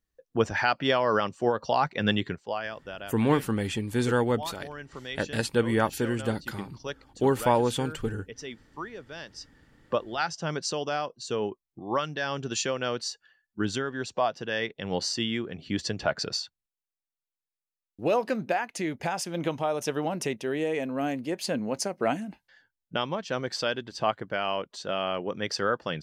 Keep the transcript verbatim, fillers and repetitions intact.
with a happy hour around four o'clock, and then you can fly out that afternoon. For more information, visit our website at s w outfitters dot com or follow us on Twitter. It's a free event, but last time it sold out, so run down to the show notes, reserve your spot today, and we'll see you in Houston, Texas. Welcome back to Passive Income Pilots, everyone. Tate Duryea and Ryan Gibson. What's up, Ryan? Not much. I'm excited to talk about uh, what makes our airplanes